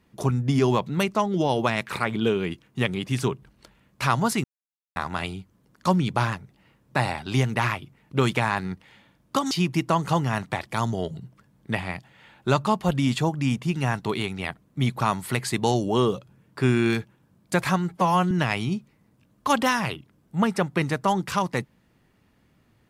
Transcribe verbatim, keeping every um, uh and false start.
คนเดียวแบบไม่ต้องวอแวร์ใครเลยอย่างนี้ที่สุดถามว่าสิ่งหาไหมก็มีบ้างแต่เลี่ยงได้โดยการก็อาชีพที่ต้องเข้างาน แปดเก้า โมงนะฮะแล้วก็พอดีโชคดีที่งานตัวเองเนี่ยมีความ flexible เวอร์คือจะทำตอนไหนก็ได้ไม่จำเป็นจะต้องเข้าแต่